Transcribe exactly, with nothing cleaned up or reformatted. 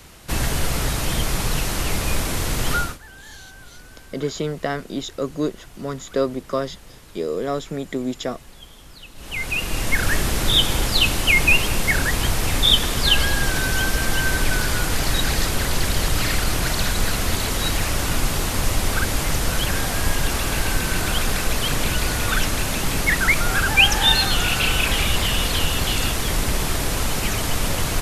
At the same time, it's a good monster because it allows me to reach out.